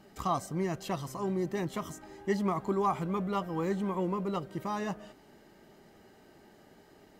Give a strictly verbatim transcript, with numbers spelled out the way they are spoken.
خاص مئة شخص أو مئتين شخص يجمع كل واحد مبلغ ويجمعوا مبلغ كفاية